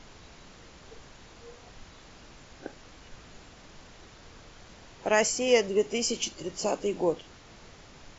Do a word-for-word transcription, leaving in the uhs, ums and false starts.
Россия, две тысячи тридцатый год.